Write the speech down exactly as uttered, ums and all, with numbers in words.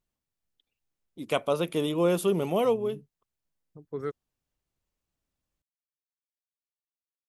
Y capaz de que digo eso y me muero, güey. No, pues